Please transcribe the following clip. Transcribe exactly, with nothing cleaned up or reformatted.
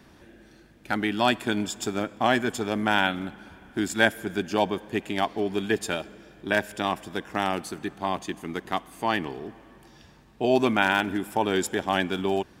can be likened to the, either to the man who's left with the job of picking up all the litter left after the crowds have departed from the cup final, or the man who follows behind the Lord